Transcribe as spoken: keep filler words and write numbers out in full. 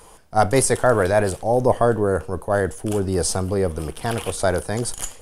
Uh, basic hardware, that is all the hardware required for the assembly of the mechanical side of things.